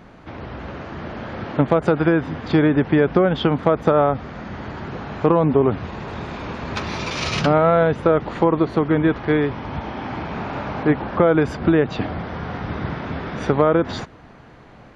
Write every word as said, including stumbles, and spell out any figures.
în fața trecerii de pietoni și în fața rondului. Asta cu Fordul s-a gândit că e, e cu cale să plece. Să vă arăt